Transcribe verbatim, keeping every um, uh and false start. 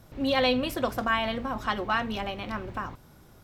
มีอะไรไม่สะดวกสบายอะไรหรือเปล่าคะหรือว่ามีอะไรแนะนำหรือเปล่า